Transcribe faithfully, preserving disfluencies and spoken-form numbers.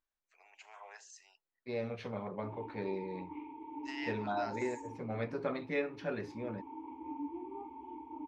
fueron mucho mejores, sí. Tiene mucho mejor banco que, Sí, que es el verdad. Madrid en este momento. También tiene muchas lesiones.